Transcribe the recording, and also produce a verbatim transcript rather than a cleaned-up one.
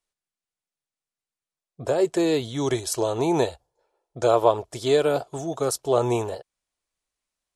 Дайте Юрі сланине, дав вам Т'єра вука з планине.